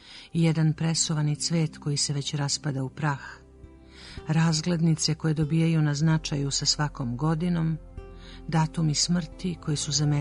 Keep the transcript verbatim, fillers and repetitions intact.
i jedan presovani cvet koji se već raspada u prah, razglednice koje dobijaju na značaju sa svakom godinom, datumi smrti koji su za mene